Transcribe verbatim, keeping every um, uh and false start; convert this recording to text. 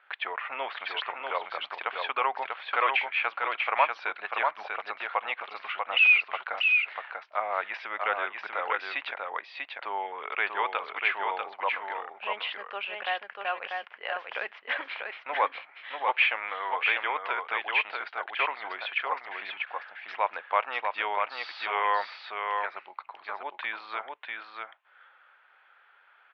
Актер. Ну, в смысле, что он играл гангстеров всю дорогу. Короче, сейчас будет информация для тех двух процентов парней, которые слушают наш подкаст. А если вы играли в джи ти эй Vice City, то Рэй Лиотта озвучивал главного героя. Женщины тоже играют в джи ти эй Vice. Ну ладно. Ну, в общем, Рэй Лиотта это очень известный актер, у него есть очень классный фильм «Славные парни», где он с... Я забыл, как его зовут, из...